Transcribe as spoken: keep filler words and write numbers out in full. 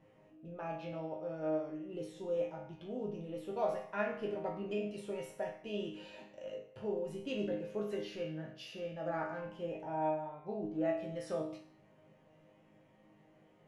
immagino eh, le sue abitudini, le sue cose, anche probabilmente i suoi aspetti eh, positivi, perché forse ce, n- ce n'avrà anche avuti, eh, che ne so.